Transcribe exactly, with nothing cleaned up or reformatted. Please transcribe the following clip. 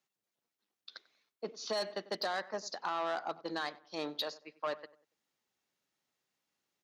It's said that the darkest hour of the night came just before the